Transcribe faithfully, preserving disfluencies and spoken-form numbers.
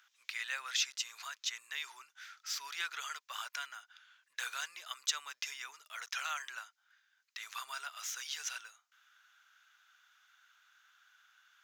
गेल्या वर्षी जेव्हा चेन्नईहून सूर्यग्रहण पाहताना ढगांनी आमच्यामध्ये येऊन अडथळा आणला तेव्हा मला असह्य झालं.